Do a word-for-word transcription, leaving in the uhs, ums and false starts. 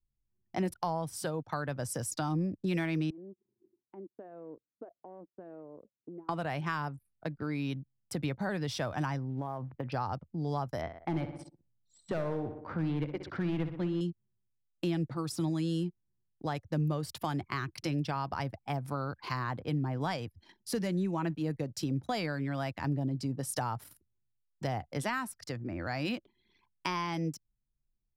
And it's all so part of a system. You know what I mean? And so, but also now that I have agreed to be a part of the show, and I love the job, love it. And it's so creative. It's creatively and personally like the most fun acting job I've ever had in my life. So then you want to be a good team player and you're like, I'm going to do the stuff that is asked of me, right? And